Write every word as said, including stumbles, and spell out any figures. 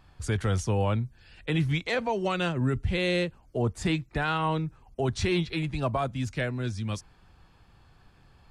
et cetera, and so on. And if we ever want to repair or take down or change anything about these cameras, you must